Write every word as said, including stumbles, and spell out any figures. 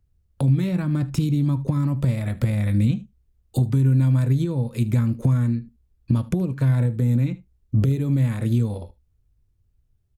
Omera matidi ma kwano perepere-ni obedo namba aryo i gang kwan ma pol kare bene bedo me aryo.